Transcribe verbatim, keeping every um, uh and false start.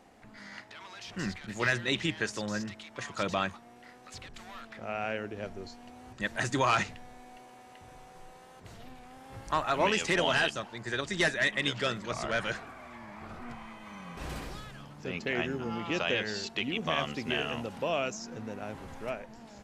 Hmm, everyone has an A P pistol and special carbine. I already have those. Yep, as do I. Oh, well, at least Tatum will have something, because I don't think he has any guns whatsoever. So Tater, when we get there, you have to get in the bus, and then I will drive.